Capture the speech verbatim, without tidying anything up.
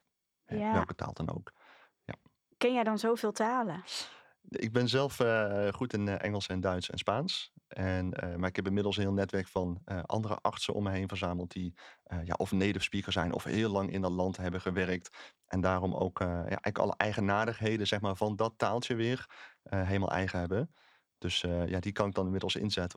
Ja. Welke taal dan ook. Ja. Ken jij dan zoveel talen? Ik ben zelf uh, goed in uh, Engels en Duits en Spaans. En, uh, maar ik heb inmiddels een heel netwerk van uh, andere artsen om me heen verzameld. Die uh, ja, of native speaker zijn of heel lang in dat land hebben gewerkt. En daarom ook uh, ja, eigenlijk alle eigenaardigheden zeg maar, van dat taaltje weer uh, helemaal eigen hebben. Dus uh, ja, die kan ik dan inmiddels inzetten